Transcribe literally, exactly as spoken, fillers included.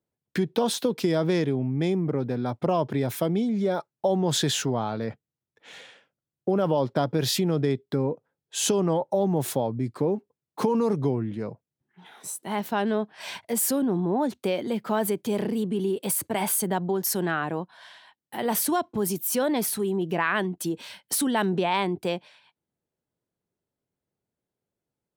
piuttosto che avere un membro della propria famiglia omosessuale. Una volta ha persino detto: sono omofobico con orgoglio. Stefano, sono molte le cose terribili espresse da Bolsonaro. La sua posizione sui migranti, sull'ambiente.